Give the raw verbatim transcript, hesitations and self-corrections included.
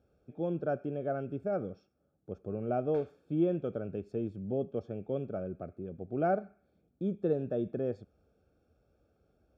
¿Qué contra tiene garantizados? Pues por un lado ciento treinta y seis votos en contra del Partido Popular y treinta y tres